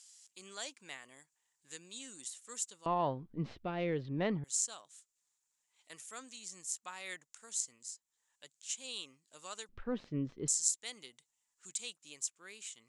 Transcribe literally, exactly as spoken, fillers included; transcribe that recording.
In like manner, the muse first of all inspires men herself, and from these inspired persons, a chain of other persons is suspended who take the inspiration.